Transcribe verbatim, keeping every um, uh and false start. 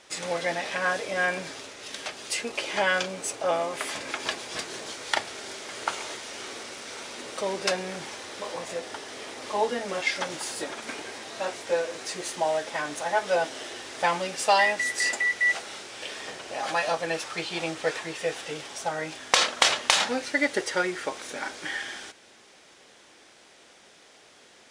So we're going to add in two cans of golden, what was it? Golden mushroom soup. That's the two smaller cans. I have the family sized. Yeah, my oven is preheating for three fifty. Sorry. I always forget to tell you folks that.